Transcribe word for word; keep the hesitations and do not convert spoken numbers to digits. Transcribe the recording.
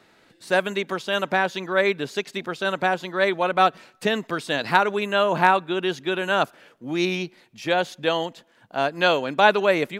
seventy percent a passing grade to sixty percent a passing grade? What about ten percent? How do we know how good is good enough? We just don't uh, know. And by the way, if you